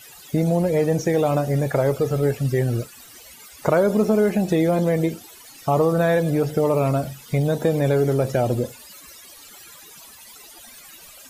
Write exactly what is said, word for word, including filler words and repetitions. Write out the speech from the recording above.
ഈ മൂന്ന് ഏജൻസികളാണ് ഇന്ന് ക്രയോ പ്രിസർവേഷൻ ചെയ്യുന്നത്. ക്രയോ പ്രിസർവേഷൻ ചെയ്യുവാൻ വേണ്ടി അറുപതിനായിരം യു എസ് ഡോളറാണ് ഇന്നത്തെ നിലവിലുള്ള ചാർജ്.